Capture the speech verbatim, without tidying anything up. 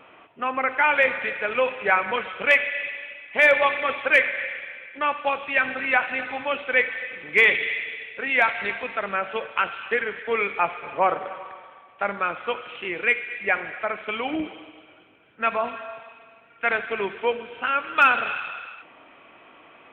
Nomor kalih diceluk ya musyrik. He wong musyrik. Napa tiyang riya niku musyrik? Nggih. Riya niku termasuk asyirkul asghar. Termasuk syirik yang terselu napa? Terselubung samar.